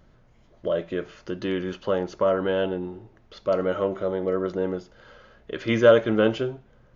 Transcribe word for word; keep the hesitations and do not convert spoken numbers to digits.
Like if the dude who's playing Spider-Man in Spider-Man Homecoming, whatever his name is, if he's at a convention